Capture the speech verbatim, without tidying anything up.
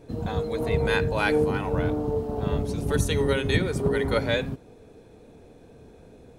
um, with a matte black vinyl wrap. Um, so the first thing we're going to do is we're going to go ahead